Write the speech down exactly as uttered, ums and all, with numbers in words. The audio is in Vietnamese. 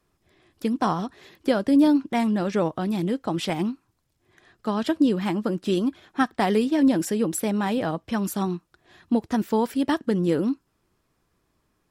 chứng tỏ chợ tư nhân đang nở rộ ở nhà nước Cộng sản. Có rất nhiều hãng vận chuyển hoặc đại lý giao nhận sử dụng xe máy ở Pyeongseong, một thành phố phía bắc Bình Nhưỡng.